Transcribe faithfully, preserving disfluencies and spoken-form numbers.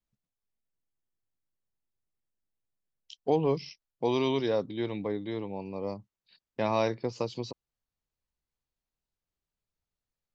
Olur. Olur olur ya, biliyorum, bayılıyorum onlara. Ya harika, saçma